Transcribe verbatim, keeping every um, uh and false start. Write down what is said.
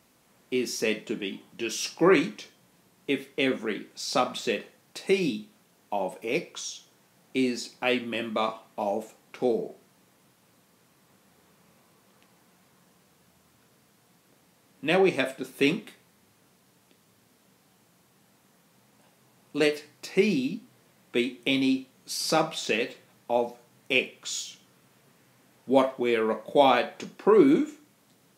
is said to be discrete if every subset T of X is a member of Tor. Now we have to think. Let T be any subset of X. What we're required to prove